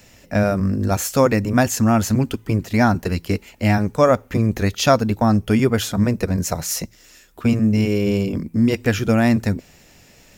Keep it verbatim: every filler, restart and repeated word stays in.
ehm, la storia di Miles Morales è molto più intrigante, perché è ancora più intrecciata di quanto io personalmente pensassi, quindi mi è piaciuto veramente.